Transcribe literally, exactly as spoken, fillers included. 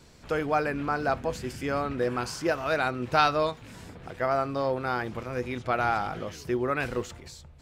Estoy igual en mala posición, demasiado adelantado. Acaba dando una importante kill para los tiburones ruskis.